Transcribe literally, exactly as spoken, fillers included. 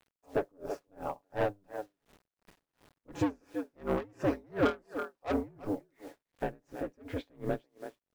sickness now, and, and which is, you know, when you say years, unusual. And it's, it's interesting. You mentioned, you mentioned